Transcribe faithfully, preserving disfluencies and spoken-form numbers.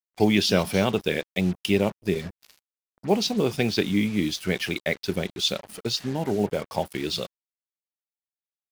pull yourself out of that and get up there. What are some of the things that you use to actually activate yourself? It's not all about coffee, is it?